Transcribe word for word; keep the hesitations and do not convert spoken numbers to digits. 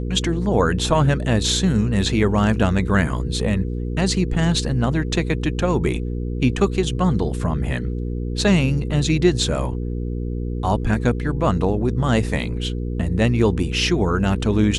Mister Lord saw him as soon as he arrived on the grounds, and as he passed another ticket to Toby, he took his bundle from him, saying as he did so, "I'll pack up your bundle with my things, and then you'll be sure not to lose